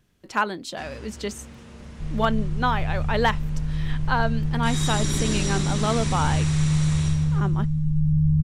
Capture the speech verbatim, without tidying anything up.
the talent show. It was just one night I, I left um, and I started singing um, a lullaby. Um, I